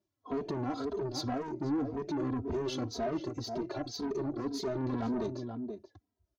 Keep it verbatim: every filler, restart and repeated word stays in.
Heute Nacht um zwei Uhr mitteleuropäischer Zeit ist die Kapsel im Ozean gelandet.